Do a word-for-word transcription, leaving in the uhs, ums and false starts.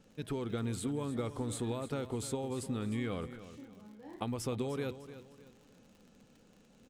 të organizuar nga Konsullata e Kosovës në New York. Ambasadorja